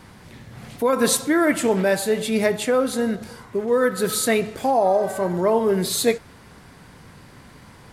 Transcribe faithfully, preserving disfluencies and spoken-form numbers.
For the spiritual message, he had chosen the words of Saint Paul from Romans six.